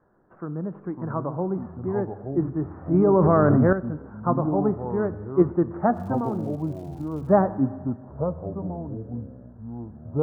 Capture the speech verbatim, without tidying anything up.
for ministry, and how the Holy Spirit is the seal of our inheritance, how the Holy Spirit is the testimony that